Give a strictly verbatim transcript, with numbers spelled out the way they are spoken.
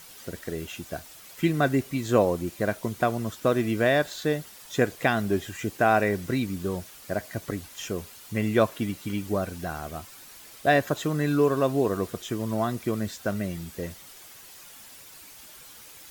per crescita. Film ad episodi che raccontavano storie diverse cercando di suscitare brivido e raccapriccio negli occhi di chi li guardava. Eh, facevano il loro lavoro, lo facevano anche onestamente.